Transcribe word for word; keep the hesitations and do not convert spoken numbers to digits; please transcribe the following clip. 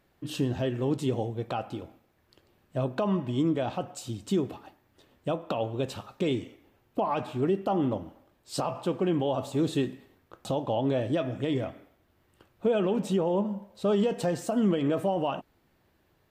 全係老字號嘅格調，有金邊嘅黑字招牌，有舊嘅茶几，掛住嗰啲燈籠，十足嗰啲武俠小說所講嘅一模一樣。佢係老字號，所以一切新穎嘅方法